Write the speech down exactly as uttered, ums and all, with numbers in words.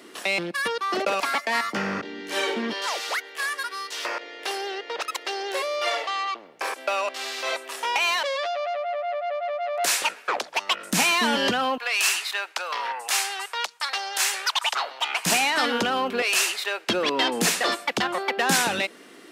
Hell no place to go. Hell no place to go. Darling.